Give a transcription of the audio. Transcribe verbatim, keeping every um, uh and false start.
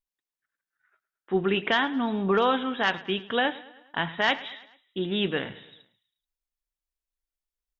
Publicà nombrosos articles, assaigs i llibres.